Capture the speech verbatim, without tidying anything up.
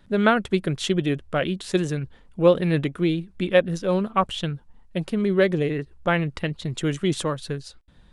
The amount to be contributed by each citizen will in a degree be at his own option and can be regulated by an attention to his resources.